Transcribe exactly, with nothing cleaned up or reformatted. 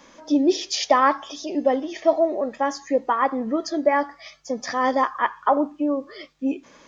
Die nichtstaatliche Überlieferung und was für Baden-Württemberg zentraler audiovisueller